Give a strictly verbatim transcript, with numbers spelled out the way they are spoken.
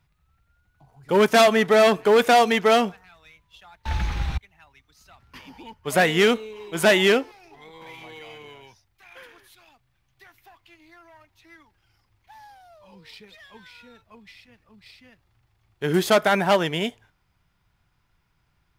Go without me, bro. Go without me, bro. Was that you? Was that you? Oh shit, oh shit, oh shit, oh shit. Who shot down the heli? Me?